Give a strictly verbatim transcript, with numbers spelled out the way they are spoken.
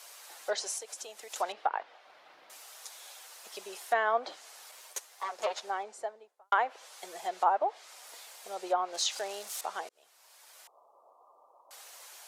verses sixteen through twenty-five. It can be found on page nine seventy-five in the Hymn Bible, and it'll be on the screen behind me.